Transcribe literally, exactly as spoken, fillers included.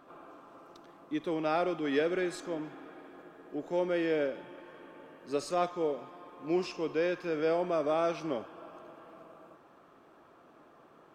i to u narodu jevrejskom, u kome je za svako muško dete veoma važno